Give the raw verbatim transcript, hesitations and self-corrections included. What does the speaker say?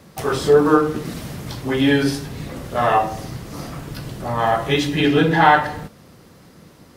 For server, we used uh, uh, H P Linpack